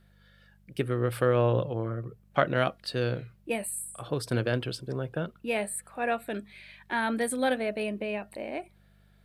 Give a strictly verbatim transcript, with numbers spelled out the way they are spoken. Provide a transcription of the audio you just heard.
give a referral or partner up to yes host an event or something like that? Yes, quite often. Um, there's a lot of Airbnb up there.